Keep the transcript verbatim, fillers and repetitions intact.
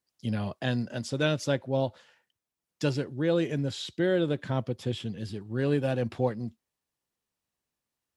you know, and, and so then it's like, well, does it really, in the spirit of the competition, is it really that important